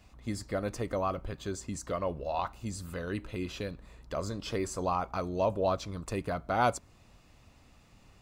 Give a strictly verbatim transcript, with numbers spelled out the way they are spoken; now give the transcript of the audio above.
He's going to take a lot of pitches. He's going to walk. He's very patient, doesn't chase a lot. I love watching him take at bats.